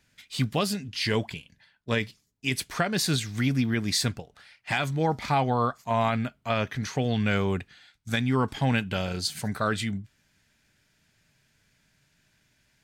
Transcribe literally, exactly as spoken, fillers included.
he wasn't joking. Like, its premise is really, really simple. Have more power on a control node than your opponent does from cards you